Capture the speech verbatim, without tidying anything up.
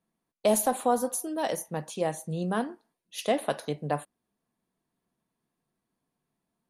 Erster Vorsitzender ist Matthias Niemann, stellvertretender